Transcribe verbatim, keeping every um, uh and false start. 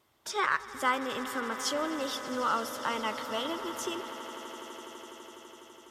Seine Informationen nicht nur aus einer Quelle beziehen?